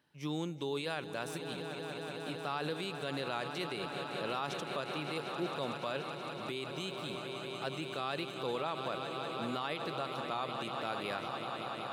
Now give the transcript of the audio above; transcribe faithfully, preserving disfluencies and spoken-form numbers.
जून दो ज्हार दस गी इतालवी गणराज्य दे राष्ट्रपति दे हुकम पर बेदी गी आधिकारिक तौरा पर नाइट दा खताब दित्ता गेआ हा।